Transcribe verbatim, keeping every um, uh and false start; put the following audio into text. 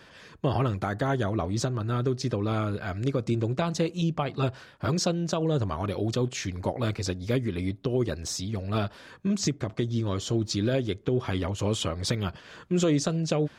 咁啊，可能大家有留意新聞啦，都知道啦，誒、這、呢個電動單車 e-bike 啦，響新州啦，同埋我哋澳洲全國咧，其實而家越嚟越多人使用啦。咁涉及嘅意外數字咧，亦都係有所上升啊。咁所以新州